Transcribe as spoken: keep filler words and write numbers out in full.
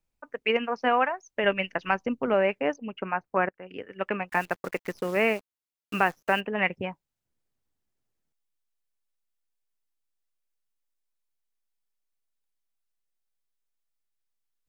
te piden doce horas, pero mientras más tiempo lo dejes, mucho más fuerte. Y es lo que me encanta porque te sube bastante la energía.